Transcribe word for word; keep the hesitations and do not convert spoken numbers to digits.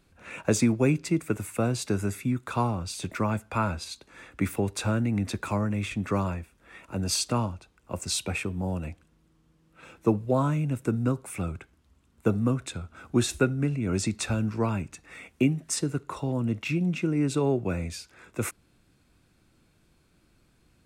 As he waited for the first of the few cars to drive past before turning into Coronation Drive and the start of the special morning. The whine of the milk float, the motor, was familiar as he turned right into the corner, gingerly as always. The